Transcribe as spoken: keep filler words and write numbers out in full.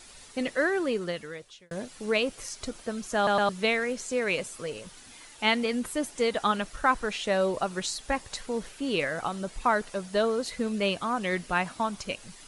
In early literature, wraiths took themselves very seriously, and insisted on a proper show of respectful fear on the part of those whom they honored by haunting.